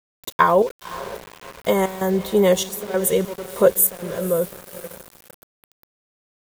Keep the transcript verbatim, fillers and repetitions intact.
out. And, you know, she said I was able to put some emotion